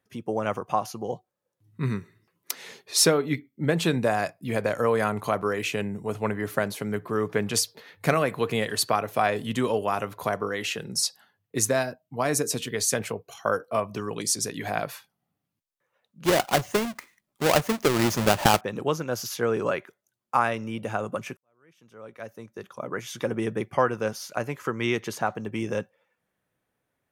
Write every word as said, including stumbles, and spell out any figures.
people whenever possible. Mm-hmm. So you mentioned that you had that early on collaboration with one of your friends from the group, and just kind of like looking at your Spotify, you do a lot of collaborations. Is that, why is that such an essential part of the releases that you have? Yeah, I think, well, I think the reason that happened, it wasn't necessarily like I need to have a bunch of collaborations, or like I think that collaboration is going to be a big part of this. I think for me, it just happened to be that